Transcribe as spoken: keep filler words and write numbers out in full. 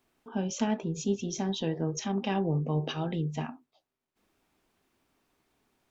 去沙田獅子山隧道參加緩步跑練習